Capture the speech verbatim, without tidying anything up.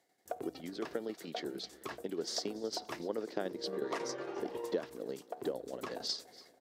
with user-friendly features into a seamless, one-of-a-kind experience that you definitely don't want to miss.